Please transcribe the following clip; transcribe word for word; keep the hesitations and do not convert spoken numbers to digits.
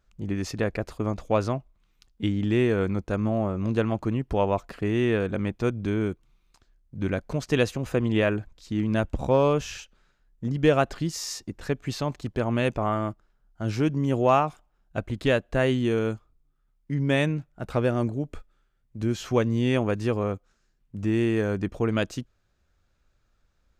Il est décédé à quatre-vingt-trois ans et il est euh, notamment euh, mondialement connu pour avoir créé euh, la méthode de, de la constellation familiale, qui est une approche libératrice et très puissante qui permet, par un, un jeu de miroir appliqué à taille euh, humaine à travers un groupe, de soigner, on va dire, euh, des, euh, des problématiques